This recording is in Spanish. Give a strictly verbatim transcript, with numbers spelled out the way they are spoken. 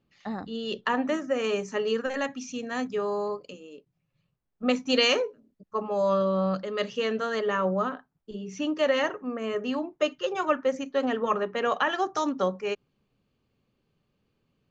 Ajá. Y antes de salir de la piscina, yo eh, me estiré como emergiendo del agua y sin querer me di un pequeño golpecito en el borde, pero algo tonto que